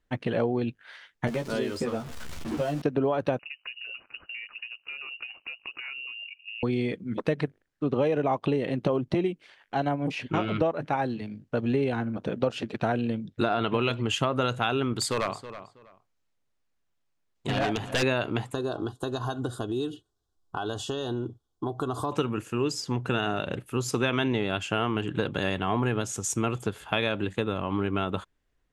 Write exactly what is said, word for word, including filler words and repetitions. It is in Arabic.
معاك الاول، حاجات زي ايوه كده. صح. فانت دلوقتي هت- ومحتاج تتغير العقليه. انت قلت لي انا مش امم هقدر اتعلم. طب ليه يعني ما تقدرش تتعلم؟ لا، انا بقول لك مش هقدر اتعلم بسرعة. يعني لا. محتاجة محتاجة محتاجة حد خبير، علشان ممكن اخاطر بالفلوس، ممكن أ... الفلوس تضيع مني، عشان أنا مش... لا، يعني عمري ما استثمرت في حاجة قبل كده، عمري ما دخلت